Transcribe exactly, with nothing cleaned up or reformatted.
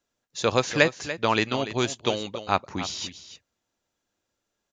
se reflète dans les nombreuses tombes à puits.